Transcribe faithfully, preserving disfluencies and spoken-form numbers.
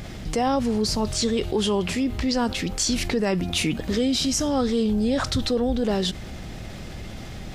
Vous vous sentirez aujourd'hui plus intuitif que d'habitude, réussissant à réunir tout au long de la journée.